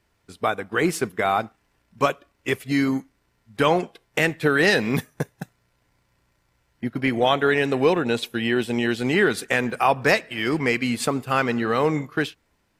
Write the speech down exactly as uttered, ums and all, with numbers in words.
is by the grace of God. But if you don't enter in, you could be wandering in the wilderness for years and years and years. And I'll bet you, maybe sometime in your own Christian